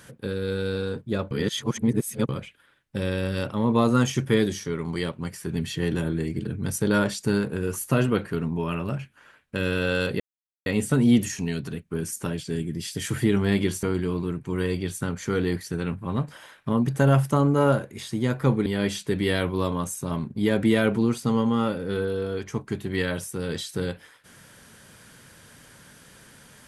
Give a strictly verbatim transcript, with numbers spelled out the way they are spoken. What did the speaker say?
Ee, yapmaya hoş midesi var. Ee, ama bazen şüpheye düşüyorum bu yapmak istediğim şeylerle ilgili. Mesela işte e, staj bakıyorum bu aralar. Ee, ya insan iyi düşünüyor direkt böyle stajla ilgili. İşte şu firmaya girse öyle olur, buraya girsem şöyle yükselirim falan. Ama bir taraftan da işte ya kabul ya işte bir yer bulamazsam ya bir yer bulursam ama e, çok kötü bir yerse işte